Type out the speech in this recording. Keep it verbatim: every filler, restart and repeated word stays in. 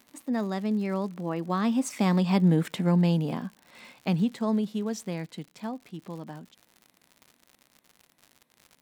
asked an eleven-year-old boy why his family had moved to Romania, and he told me he was there to tell people about